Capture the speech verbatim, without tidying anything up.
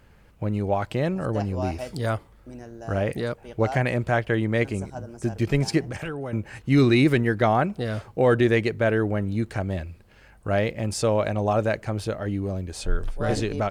When you walk in or when you leave? Yeah. Right? Yep. What kind of impact are you making? Do, do things get better when you leave and you're gone? Yeah. Or do they get better when you come in? Right? And so, and a lot of that comes to, are you willing to serve? Right. Is it about